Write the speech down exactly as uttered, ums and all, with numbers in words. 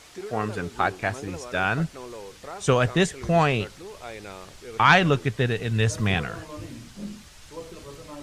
forms and podcasts that he's done. So at this point, I look at it in this manner.